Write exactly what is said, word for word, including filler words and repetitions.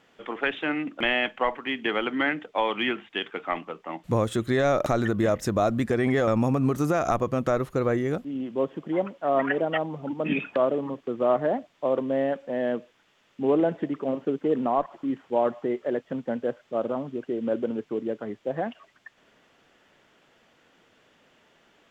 Profession मैं property development और real estate का काम करता हूँ। बहुत शुक्रिया खालिद, अभी आपसे बात भी करेंगे। मोहम्मद मुर्तज़ा, आप अपना तारुफ करवाइएगा। जी बहुत शुक्रिया। आ, मेरा नाम मोहम्मद मुख्तार मुर्तज़ा है और मैं मोरलैंड सिटी काउंसिल के नॉर्थ ईस्ट वार्ड से इलेक्शन कंटेस्ट कर रहा हूँ, जो कि मेलबर्न विक्टोरिया का हिस्सा है।